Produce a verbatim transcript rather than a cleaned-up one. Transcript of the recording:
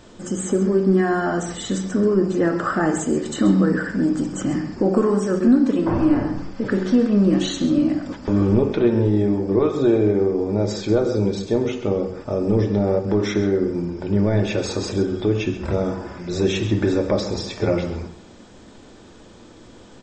Сегодня существуют для Абхазии? В чем вы их видите? Угрозы внутренние и какие внешние? Внутренние угрозы у нас связаны с тем, что нужно больше внимания сейчас сосредоточить на защите безопасности граждан.